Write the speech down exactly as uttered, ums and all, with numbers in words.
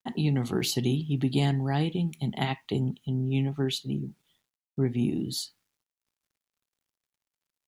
At university, he began writing and acting in university revues.